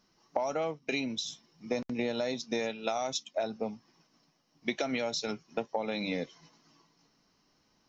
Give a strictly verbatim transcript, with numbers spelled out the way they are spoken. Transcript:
Power of Dreams then released their last album, "Become Yourself", the following year.